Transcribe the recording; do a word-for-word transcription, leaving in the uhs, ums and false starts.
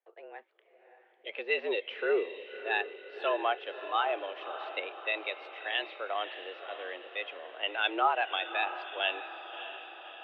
something with. Yeah, because isn't it true that so much of my emotional state then gets transferred onto this other individual? And I'm not at my best when